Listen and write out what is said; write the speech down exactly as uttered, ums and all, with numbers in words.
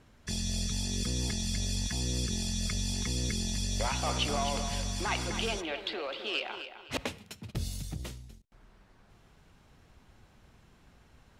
I thought you all might begin your tour here.